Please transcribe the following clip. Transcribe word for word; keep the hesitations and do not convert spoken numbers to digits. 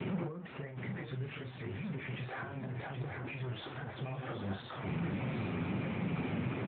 You won't think it's a literacy if you just hand and tell you how to use a smartphone.